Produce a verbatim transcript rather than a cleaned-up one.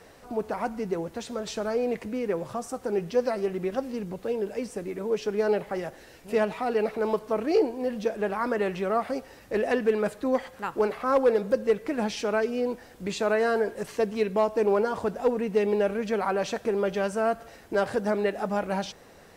متعددة وتشمل شرايين كبيرة، وخاصة الجذع يلي بيغذي البطين الأيسر اللي هو شريان الحياة. في هالحالة نحن مضطرين نلجأ للعمل الجراحي القلب المفتوح، نعم. ونحاول نبدل كل هالشرايين بشريان الثدي الباطن، وناخذ أوردة من الرجل على شكل مجازات ناخذها من الأبهر لهالش